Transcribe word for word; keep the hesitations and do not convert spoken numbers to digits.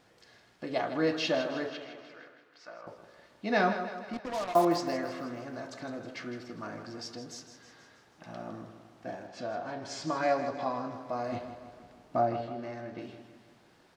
But yeah, Rich, uh, Rich came through. So, you know, people are always there for me, and that's kind of the truth of my existence. Um, that uh, I'm smiled upon by by humanity.